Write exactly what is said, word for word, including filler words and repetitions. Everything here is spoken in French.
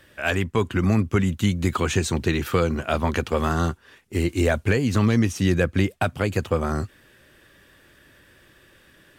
À l'époque, le monde politique décrochait son téléphone avant quatre-vingt-un et, et appelait. Ils ont même essayé d'appeler après quatre-vingt-un.